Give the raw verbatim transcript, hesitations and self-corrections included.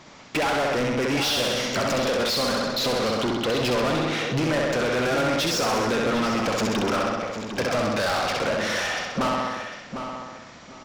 piaga che impedisce a tante persone, soprattutto ai giovani, di mettere delle radici salde per una vita futura e tante altre. Ma